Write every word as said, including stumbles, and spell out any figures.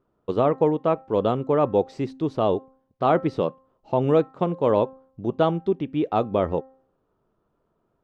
বজাৰ কৰোঁতাক প্ৰদান কৰা বকচিচটো চাওক, তাৰ পিছত সংৰক্ষণ কৰক বুটামটো টিপি আগবাঢ়ক।